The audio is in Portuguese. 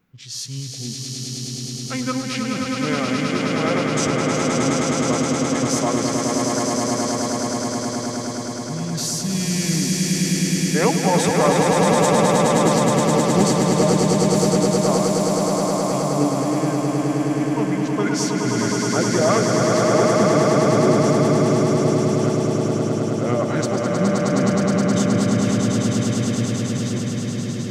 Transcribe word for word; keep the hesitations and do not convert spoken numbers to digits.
vinte e cinco... Ainda não tinha, né? Ainda não era possível pensar. E se... Eu posso fazer possibilidade parecido. Aliás, a resposta é muito